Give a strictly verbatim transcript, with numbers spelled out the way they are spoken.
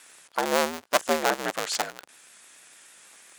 I know the thing I've never said.